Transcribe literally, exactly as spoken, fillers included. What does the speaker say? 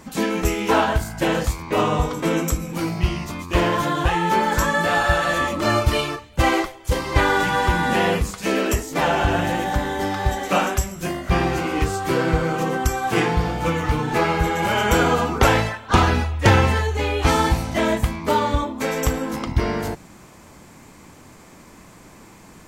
To the Oztest Ballroom, we'll meet there later tonight. We'll meet there tonight. You can dance till it's night. Find the prettiest girl, give her a whirl. Right on down to the Oztest Ballroom.